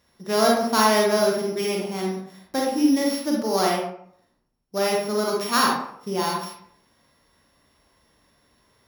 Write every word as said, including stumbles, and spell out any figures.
The girl at the fire rose and greeted him, but he missed the boy. "Where's the little chap?" he asked.